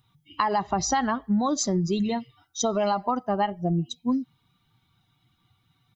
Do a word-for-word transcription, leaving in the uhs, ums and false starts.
A la façana, molt senzilla, s'obre la porta d'arc de mig punt.